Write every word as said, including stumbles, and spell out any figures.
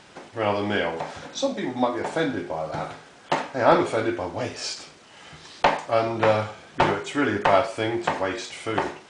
around the meal. Some people might be offended by that. Hey, I'm offended by waste. And uh, you know, it's really a bad thing to waste food.